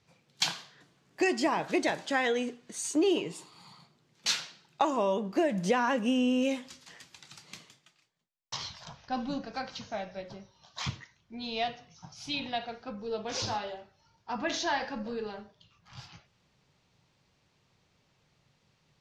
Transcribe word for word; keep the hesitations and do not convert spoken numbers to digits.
Good job, good job. Charlie, sneeze. Oh, good doggy. Кобылка как чихает, Бетти? Нет, сильно как кобыла, большая. А большая кобыла?